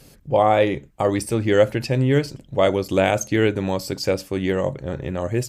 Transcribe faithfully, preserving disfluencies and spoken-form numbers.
Why are we still here after ten years? Why was last year the most successful year of, in our history?